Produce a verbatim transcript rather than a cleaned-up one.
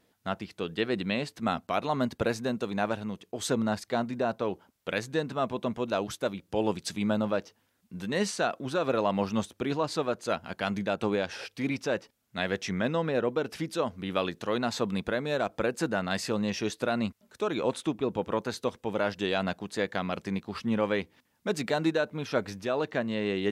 Na týchto deväť miest má parlament prezidentovi navrhnúť osemnásť kandidátov. Prezident má potom podľa ústavy polovicu vymenovať. Dnes sa uzavrela možnosť prihlasovať sa a kandidátov je až štyridsať. Najväčším menom je Robert Fico, bývalý trojnásobný premiér a predseda najsilnejšej strany, ktorý odstúpil po protestoch po vražde Jána Kuciaka a Martiny Kušnírovej. Medzi kandidátmi však zďaleka nie je